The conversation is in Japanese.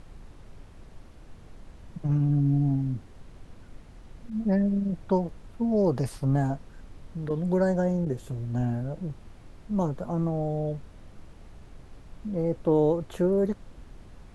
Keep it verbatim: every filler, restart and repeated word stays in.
うーん。えーと、そうですね。どのぐらいがいいんでしょうね。まあ、あの、えーと、中